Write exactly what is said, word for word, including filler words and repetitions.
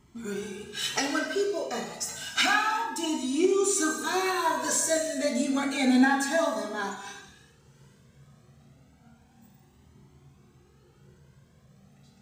And when people ask, how did you survive the sin that you were in? And I tell them, I,